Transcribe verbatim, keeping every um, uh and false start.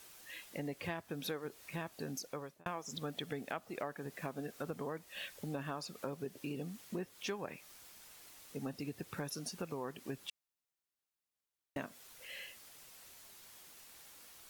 And the captains over captains over thousands went to bring up the ark of the covenant of the Lord from the house of Obed-Edom with joy. They went to get the presence of the Lord with joy. Now,